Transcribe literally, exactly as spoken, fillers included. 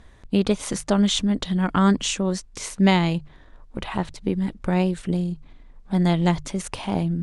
Edith's astonishment and her Aunt Shaw's dismay would have to be met bravely when their letters came.